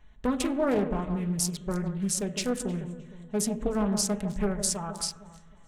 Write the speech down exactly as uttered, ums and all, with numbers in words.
"Don't you worry about me, Missus Burden," he said cheerfully, as he put on a second pair of socks.